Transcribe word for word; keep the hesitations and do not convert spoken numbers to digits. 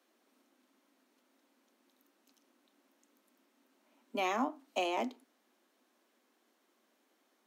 Now add